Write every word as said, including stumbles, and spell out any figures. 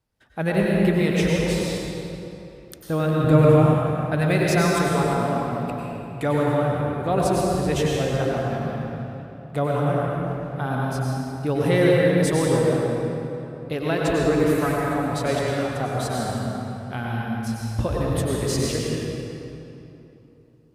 And they didn't give me a choice. They were going home. And they made it sound so black and white. Going home. Regardless of the position where they're at. Going home. And you'll hear it in this audio. It led to a really frank conversation with that type of sound. And put it into a decision.